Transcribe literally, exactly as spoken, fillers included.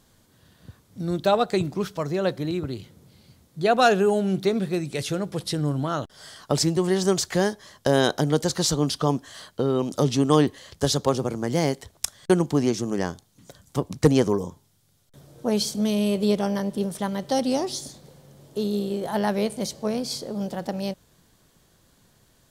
Notava que inclús perdia l'equilibri. Ja va arribar un temps que dic, això no pot ser normal. El símptoma és doncs, que eh, notes que segons com eh, el genoll te se posa vermellet, jo no podia agenollar, tenia dolor. Pues me dieron antiinflamatorios y a la vez después un tratamiento.